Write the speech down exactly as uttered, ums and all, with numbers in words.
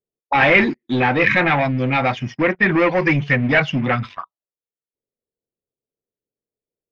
A él la dejan abandonada a su suerte luego de incendiar su granja.